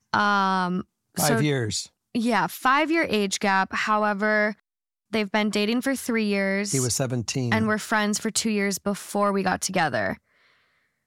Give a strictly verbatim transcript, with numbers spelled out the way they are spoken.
Um, five so, years. Yeah, five-year age gap. However, they've been dating for three years. He was seventeen. And we're friends for two years before we got together.